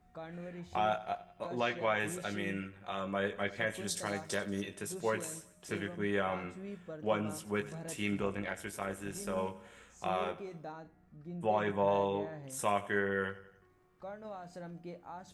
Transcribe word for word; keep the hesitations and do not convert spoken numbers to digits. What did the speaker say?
Uh, uh, likewise, I mean, uh, my my parents are just trying to get me into sports, typically um, ones with team building exercises. So, uh, volleyball, soccer,